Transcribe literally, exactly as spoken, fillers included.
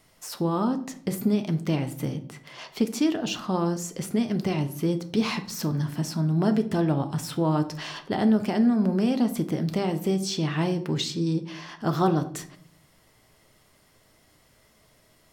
أصوات أثناء إمتاع الذات. في كتير أشخاص أثناء إمتاع الذات بيحبسوا نفسهم وما بيطلعوا أصوات، لأنه كأنه ممارسة إمتاع الذات شي عيب وشي غلط.